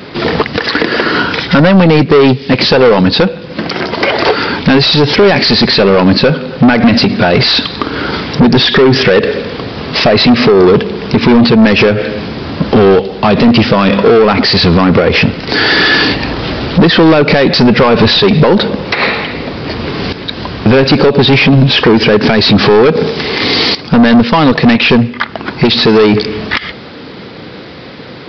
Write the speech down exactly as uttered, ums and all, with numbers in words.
And then we need the accelerometer. Now this is a three-axis accelerometer, magnetic base, with the screw thread facing forward if we want to measure or identify all axis of vibration. This will locate to the driver's seat bolt, vertical position, screw thread facing forward, and then the final connection is to the